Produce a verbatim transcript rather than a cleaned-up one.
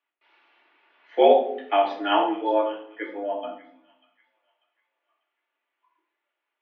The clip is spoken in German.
Vogt aus Naumburg geboren.